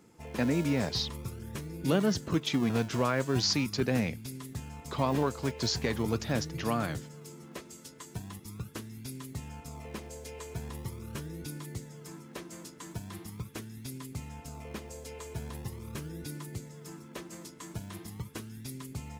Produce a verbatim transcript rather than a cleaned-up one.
and A B S. Let us put you in the driver's seat today. Call or click to schedule a test drive.